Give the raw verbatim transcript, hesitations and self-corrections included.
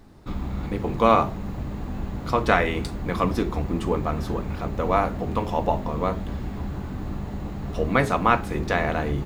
อันนี้ผมก็เข้าใจในความรู้สึกของคุณชวนบางส่วนนะครับแต่ว่าผมต้องขอบอกก่อนว่าผมไม่สามารถตัดสินใจอะไร